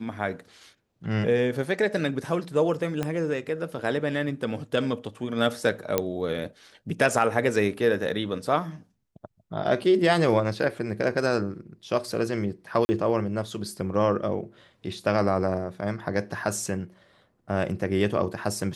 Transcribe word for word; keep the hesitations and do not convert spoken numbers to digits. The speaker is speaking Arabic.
حاجه. امم. آه، ففكرة انك بتحاول تدور تعمل حاجة زي كده، فغالبا يعني انت مهتم بتطوير نفسك او آه، بتسعى لحاجة زي كده تقريبا، صح؟ اكيد يعني، وانا شايف ان كده كده الشخص لازم يحاول يطور من نفسه باستمرار، او يشتغل على فاهم حاجات تحسن آه، انتاجيته او تحسن